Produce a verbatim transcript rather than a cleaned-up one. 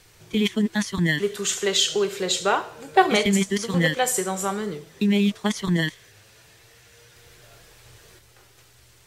Téléphone un sur neuf. Les touches flèche haut et flèche bas vous permettent S M S de vous déplacer dans un menu. Email trois sur neuf.